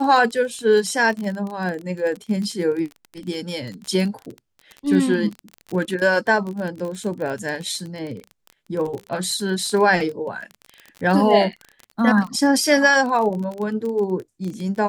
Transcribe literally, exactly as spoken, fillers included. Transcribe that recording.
话就是夏天的话，那个天气有一一点点艰苦，就是嗯我觉得大部分人都受不了在室内游，呃，是室外游玩。然后对，像嗯像现在的话，我们温度已经到